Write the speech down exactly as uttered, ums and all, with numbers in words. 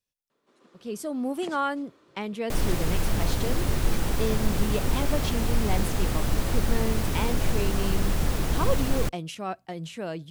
Okay, so moving on, Andrea, to the next question. In the ever-changing landscape of equipment and training, how do you ensure ensure